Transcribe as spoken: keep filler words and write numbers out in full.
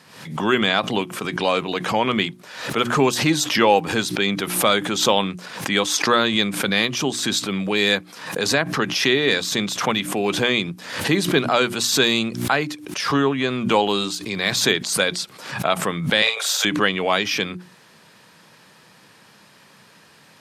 grim outlook for the global economy. But of course, his job has been to focus on the Australian financial system where, as APRA chair since twenty fourteen, he's been overseeing eight trillion dollars in assets. That's uh, from banks, superannuation,